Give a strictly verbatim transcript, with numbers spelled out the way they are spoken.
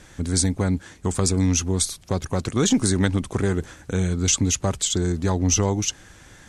De vez em quando ele faz ali um esboço de quatro quatro dois, inclusive no decorrer uh, das segundas partes uh, de alguns jogos.